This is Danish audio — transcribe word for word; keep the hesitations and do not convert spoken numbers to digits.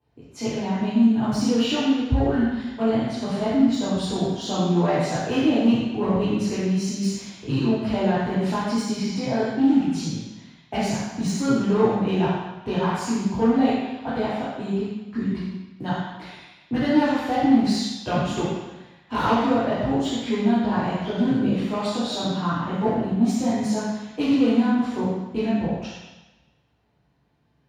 Taler jeg med hende om situationen i Polen, hvor landets forfatningsdomstol, som jo altså ikke er helt uafhængig, skal lige siges, E U kalder den faktisk decideret illegitim, altså i strid med loven eller det retslige grundlag, og derfor ikke gyldig. Nå. Men den her forfatningsdomstol har afgjort, at polske kvinder, der er gravide med et foster, som har alvorlige misdannelser, ikke længere må få en abort.